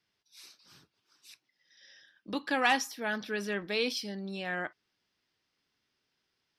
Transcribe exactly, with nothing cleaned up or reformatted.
Book a restaurant reservation near